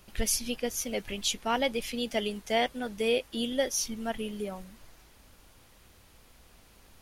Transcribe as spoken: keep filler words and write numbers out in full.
Classificazione principale definita all'interno de "Il Silmarillion".